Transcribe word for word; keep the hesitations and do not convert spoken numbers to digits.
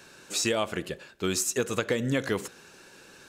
всей Африки. То есть это такая некая